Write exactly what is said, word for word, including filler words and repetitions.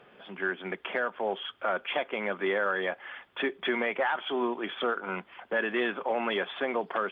passengers and the careful uh, checking of the area to, to make absolutely certain that it is only a single person